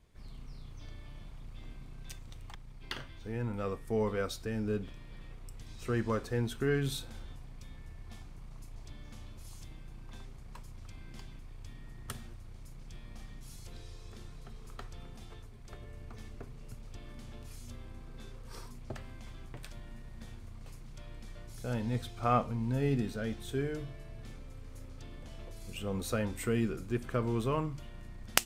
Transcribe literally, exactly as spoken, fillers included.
So again, another four of our standard three by ten screws. Okay, next part we need is A two, which is on the same tree that the diff cover was on.